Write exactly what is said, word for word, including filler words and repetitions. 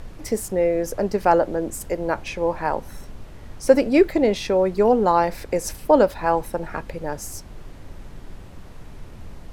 latest news and developments in natural health, so that you can ensure your life is full of health and happiness.